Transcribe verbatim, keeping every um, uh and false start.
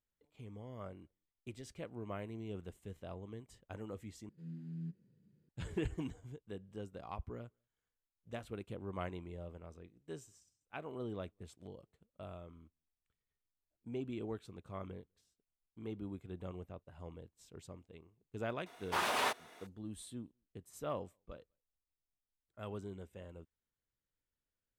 came on, it just kept reminding me of The Fifth Element. I don't know if you've seen that does the opera. That's what it kept reminding me of, and I was like, "This, is, I don't really like this look." Um, maybe it works in the comics. Maybe we could have done without the helmets or something, because I like the the blue suit itself, but I wasn't a fan of